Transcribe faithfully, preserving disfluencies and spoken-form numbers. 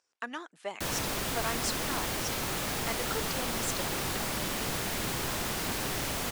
I'm not vexed, but I'm surprised, and a good deal mistaken.